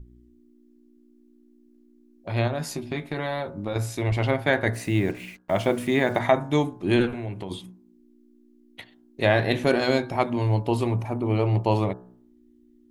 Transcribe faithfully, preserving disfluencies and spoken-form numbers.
هي نفس الفكرة، بس مش عشان فيها تكسير، عشان فيها تحدب غير منتظم. يعني ايه الفرق بين التحدب المنتظم والتحدب الغير منتظم؟